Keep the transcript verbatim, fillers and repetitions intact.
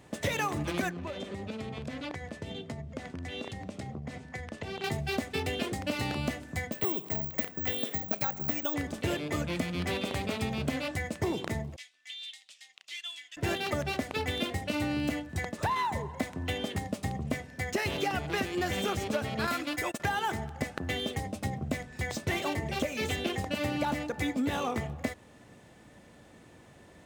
Get on the good boy. Mm. I got to get on the good boy. Mm. Get on the good boy. Woo! Take your business, sister. I'm no better. Stay on the case. Got to be mellow.